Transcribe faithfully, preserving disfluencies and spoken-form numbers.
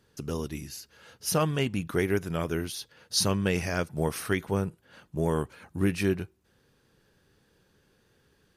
abilities. Some may be greater than others. Some may have more frequent, more rigid